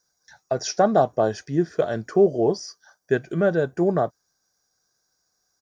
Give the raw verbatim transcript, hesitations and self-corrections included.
Als Standardbeispiel für ein Torus wird immer der Donut